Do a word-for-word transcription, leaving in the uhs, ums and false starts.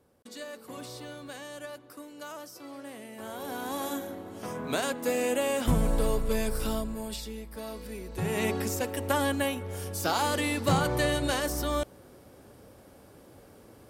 तुझे खुश मैं रखूंगा सोनिया, मैं तेरे होठों पे खामोशी कभी देख सकता नहीं, सारी बातें मैं सुन